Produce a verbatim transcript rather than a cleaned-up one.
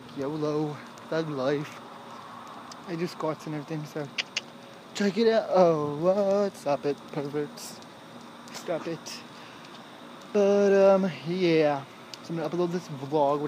YOLO, thug life. I do squats and everything, so check it out. Oh, what? Stop it, perverts. Stop it. But, um, yeah. So I'm gonna upload this vlog.